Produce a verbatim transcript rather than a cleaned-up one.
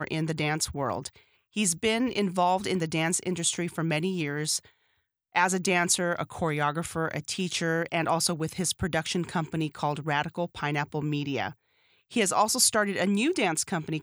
in the dance world. He's been involved in the dance industry for many years as a dancer, a choreographer, a teacher, and also with his production company called Radical Pineapple Media. He has also started a new dance company